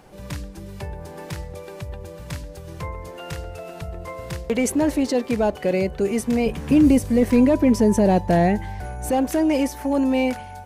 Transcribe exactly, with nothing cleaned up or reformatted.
Additional feature की बात करें तो इसमें इन डिस्प्ले फिंगरप्रिंट सेंसर आता है। सैमसंग ने इस फ़ोन में